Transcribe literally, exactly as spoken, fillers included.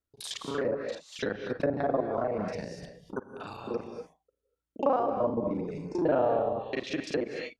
script, script, but then have a line to it. Oh. Well, Bumblebee wings. No, it should say